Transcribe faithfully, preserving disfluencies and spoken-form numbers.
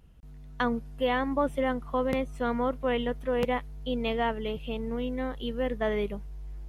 Aunque ambos eran jóvenes, su amor por el otro era innegable, genuino y verdadero.